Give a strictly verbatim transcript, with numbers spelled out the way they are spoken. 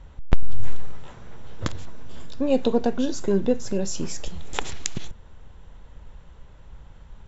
нет только таджикский узбекский российский